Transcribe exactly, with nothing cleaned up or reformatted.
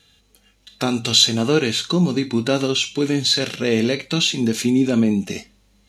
Tanto senadores como diputados pueden ser reelectos indefinidamente.